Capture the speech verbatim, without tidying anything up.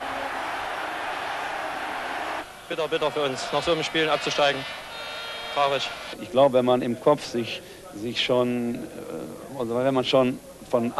Bitter, bitter für uns, nach so einem Spiel abzusteigen. Traurig. Ich glaube, wenn man im Kopf sich, sich schon, also wenn man schon von